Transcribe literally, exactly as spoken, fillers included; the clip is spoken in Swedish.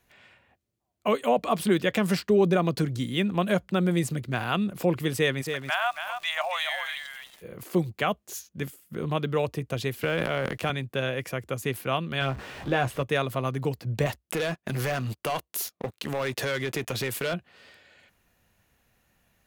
Ja, absolut. Jag kan förstå dramaturgin. Man öppnar med Vince McMahon. Folk vill se Vince McMahon. Och det har ju funkat. De hade bra tittarsiffror. Jag kan inte exakta siffran, men jag läste att det i alla fall hade gått bättre än väntat och varit högre tittarsiffror.